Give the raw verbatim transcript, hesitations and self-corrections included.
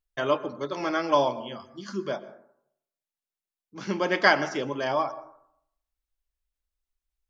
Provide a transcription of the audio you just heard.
แล้วผมก็ต้องมานั่งรออย่างนี้เหรอนี่คือแบบบรรยากาศมันเสียหมดแล้วอ่ะ